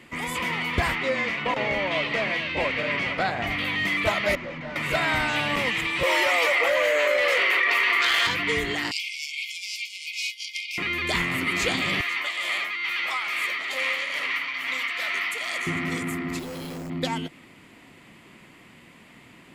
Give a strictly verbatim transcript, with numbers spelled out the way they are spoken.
Back and forth, back and forth and back. Stop making sounds for your way. I feel like got some change, man. Want some air? Need to go to Teddy's, get some change.